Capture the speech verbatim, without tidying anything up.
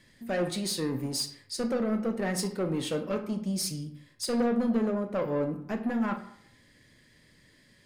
five G service sa Toronto Transit Commission o T T C sa loob ng dalawang taon at nangako